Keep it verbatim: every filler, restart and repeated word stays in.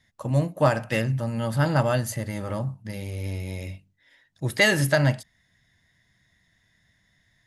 como un cuartel donde nos han lavado el cerebro de... Ustedes están aquí.